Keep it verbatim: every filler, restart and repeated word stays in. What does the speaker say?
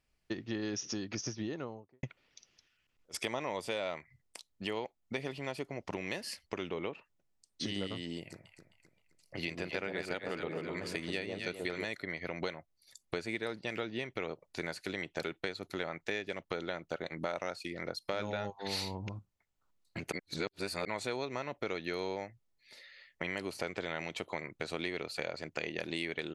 Que, que, este, que estés bien o qué. Es que, mano, o sea, yo dejé el gimnasio como por un mes por el dolor Sí, claro. y, y yo intenté regresar, pero el dolor me seguía y entonces fui al médico y me dijeron, bueno, puedes seguir al- yendo al gym, pero tienes que limitar el peso que levanté, ya no puedes levantar en barras y en la espalda. No. Entonces, pues, eso, no sé vos, mano, pero yo, a mí me gusta entrenar mucho con peso libre, o sea, sentadilla libre,